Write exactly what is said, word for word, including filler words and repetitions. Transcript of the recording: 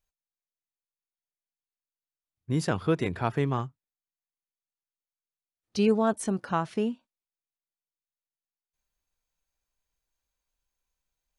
你想喝点咖啡吗？ Do you want some coffee?